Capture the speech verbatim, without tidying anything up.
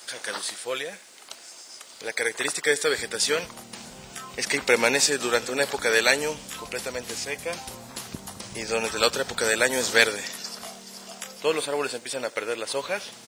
caducifolia. La característica de esta vegetación es que permanece durante una época del año completamente seca y durante la otra época del año es verde. Todos los árboles empiezan a perder las hojas